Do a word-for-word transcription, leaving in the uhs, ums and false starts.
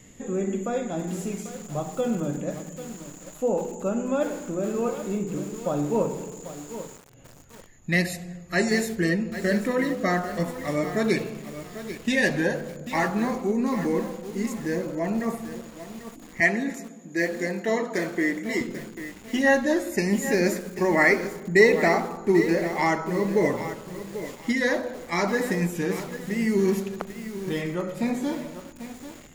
twenty-five ninety-six buck converter. four. Convert twelve volt into five volt. Next, I explain controlling part of our project. Here the Arduino Uno board is the one of handles the control completely. Here the sensors provide data to the Arduino board. Here are the sensors we used: raindrop sensor,